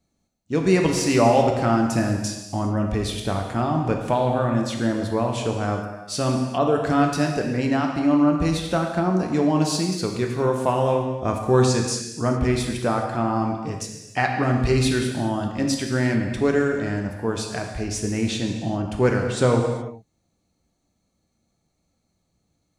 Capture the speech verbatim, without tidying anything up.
You'll be able to see all the content on run pacers dot com, but follow her on Instagram as well. She'll have some other content that may not be on run pacers dot com that you'll want to see, so give her a follow. Of course, it's run pacers dot com. It's at runpacers on Instagram and Twitter, and of course at Pace the Nation on Twitter. So